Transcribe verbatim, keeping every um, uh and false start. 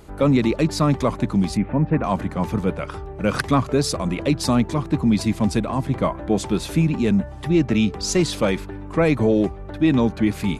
kan jy die Uitsaai Klagtekommissie van Suid-Afrika verwittig. Rig klagtes aan die Uitsaai Klagtekommissie van Suid-Afrika, posbus vier een twee drie ses vyf, Craig Hall twee nul twee vier.